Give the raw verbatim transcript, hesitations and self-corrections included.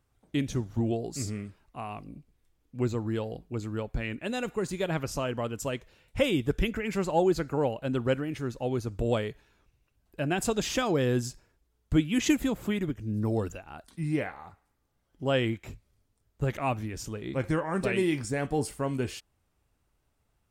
into rules mm-hmm. um, was a real was a real pain. And then, of course, you got to have a sidebar that's like, hey, the Pink Ranger is always a girl and the Red Ranger is always a boy. And that's how the show is. But you should feel free to ignore that. Yeah. Like, like obviously. Like, there aren't like, any examples from the show